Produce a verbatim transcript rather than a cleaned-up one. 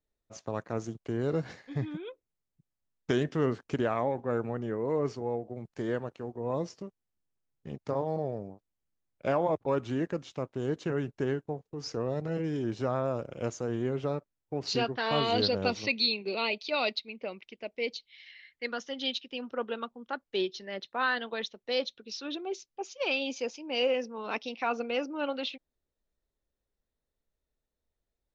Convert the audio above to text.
pela casa inteira. Uhum. Tento criar algo harmonioso ou algum tema que eu gosto. Então, é uma boa dica de tapete, eu entendo como funciona e já essa aí eu já Já consigo tá, fazer já tá mesmo. seguindo. Ai, que ótimo, então, porque tapete. Tem bastante gente que tem um problema com tapete, né? Tipo, ah, eu não gosto de tapete porque suja, mas paciência, assim mesmo. Aqui em casa mesmo eu não deixo